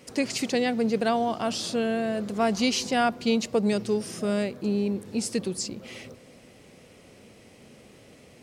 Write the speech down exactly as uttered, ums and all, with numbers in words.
W tych ćwiczeniach będzie brało aż dwadzieścia pięć podmiotów i instytucji.